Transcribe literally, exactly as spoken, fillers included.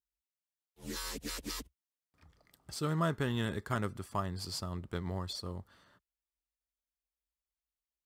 So in my opinion, it kind of defines the sound a bit more, so